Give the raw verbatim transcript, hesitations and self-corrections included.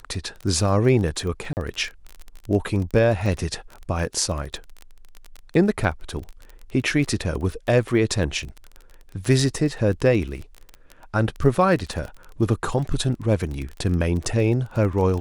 conducted the Tsarina to a carriage, walking bareheaded by its side. In the capital, he treated her with every attention, visited her daily, and provided her with a competent revenue to maintain her royal